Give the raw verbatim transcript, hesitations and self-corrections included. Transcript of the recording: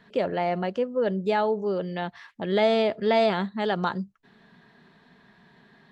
kiểu là mấy cái vườn dâu, vườn uh, lê lê hả hay là mận?